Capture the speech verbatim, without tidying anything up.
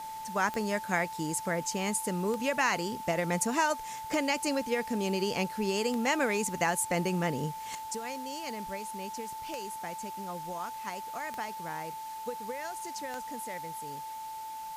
Swapping your car keys for a chance to move your body, better mental health, connecting with your community, and creating memories without spending money. Join me and embrace nature's pace by taking a walk, hike, or a bike ride with Rails to Trails Conservancy.